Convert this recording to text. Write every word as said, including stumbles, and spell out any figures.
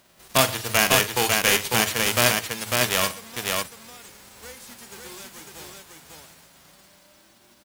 Oh, just about it. Full speed, smashing the back, smashing the back. To the odd, to the odd.